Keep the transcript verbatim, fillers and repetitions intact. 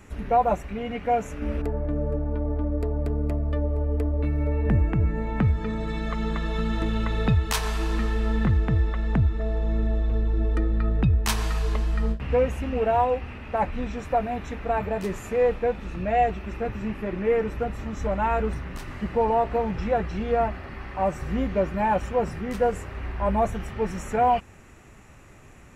Hospital das Clínicas. Então esse mural está aqui justamente para agradecer tantos médicos, tantos enfermeiros, tantos funcionários que colocam dia a dia as vidas, né, as suas vidas à nossa disposição.